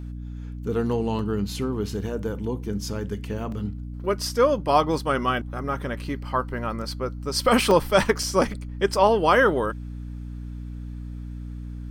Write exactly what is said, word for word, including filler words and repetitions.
that are no longer in service. It had that look inside the cabin. What still boggles my mind, I'm not going to keep harping on this, but the special effects, like, it's all wire work.